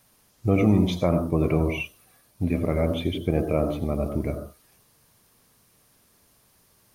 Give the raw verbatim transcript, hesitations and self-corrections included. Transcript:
No és un instant poderós de fragàncies penetrants en la natura.